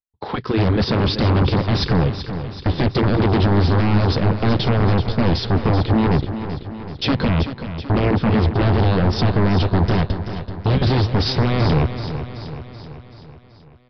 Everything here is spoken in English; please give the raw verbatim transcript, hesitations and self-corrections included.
Quickly, a misunderstanding can escalate, affecting individuals' lives and altering their place within the community. Chekhov, known for his brevity and psychological depth, uses the slander